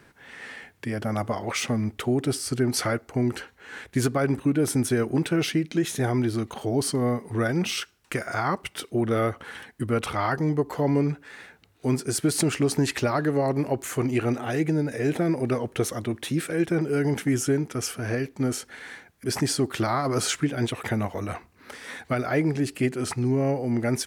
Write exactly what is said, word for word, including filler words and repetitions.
der dann aber auch schon tot ist zu dem Zeitpunkt. Diese beiden Brüder sind sehr unterschiedlich. Sie haben diese große Ranch geerbt oder übertragen bekommen. Uns ist bis zum Schluss nicht klar geworden, ob von ihren eigenen Eltern oder ob das Adoptiveltern irgendwie sind. Das Verhältnis ist nicht so klar, aber es spielt eigentlich auch keine Rolle. Weil eigentlich geht es nur um ganz